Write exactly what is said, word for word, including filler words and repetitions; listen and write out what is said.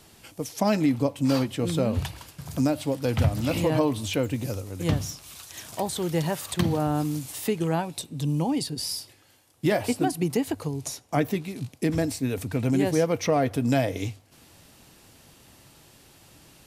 But finally, you've got to know it yourself. Mm-hmm. And that's what they've done. And that's yeah. what holds the show together, really. Yes. Also, they have to um, figure out the noises. Yes. It the, must be difficult. I think it, immensely difficult. I mean, yes. if we ever try to neigh,